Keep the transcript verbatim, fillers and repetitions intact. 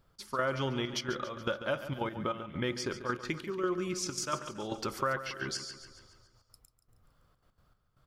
The fragile nature of the ethmoid bone makes it particularly susceptible to fractures.